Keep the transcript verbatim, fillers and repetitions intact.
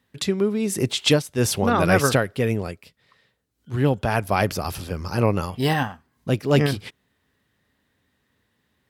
two movies. It's just this one no, that never. I start getting like real bad vibes off of him. I don't know. Yeah. Like, like, yeah.